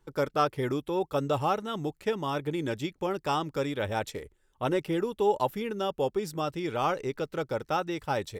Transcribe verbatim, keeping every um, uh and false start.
કરતા ખેડૂતો કંદહારના મુખ્ય માર્ગની નજીક પણ કામ કરી રહ્યા છે અને ખેડૂતો અફીણના પોપિઝમાંથી રાળ એકત્ર કરતા દેખાય છે.